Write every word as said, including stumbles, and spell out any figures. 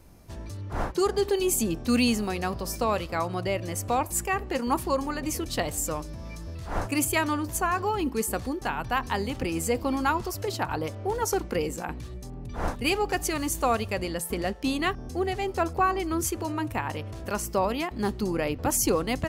Tour de Tunisie, turismo in auto storica o moderne sports car per una formula di successo. Cristiano Luzzago in questa puntata alle prese con un'auto speciale, una sorpresa. Rievocazione storica della Stella Alpina, un evento al quale non si può mancare, tra storia, natura e passione per